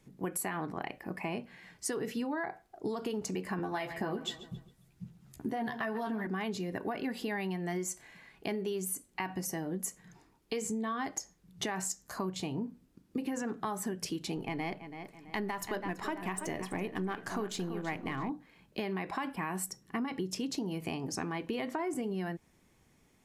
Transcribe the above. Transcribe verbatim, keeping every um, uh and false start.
would sound like, okay? So if you're looking to become a life coach, then I want to remind you that what you're hearing in these in these episodes is not just coaching, because I'm also teaching in it, in it, in it. And that's what, and that's my, what podcast my podcast is, right? I'm not coaching not you right now. Right. In my podcast, I might be teaching you things. I might be advising you. And